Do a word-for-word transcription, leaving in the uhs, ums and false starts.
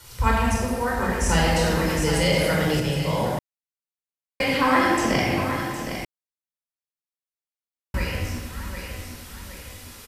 podcast before. We're excited to revisit from a new angle. And how are you today?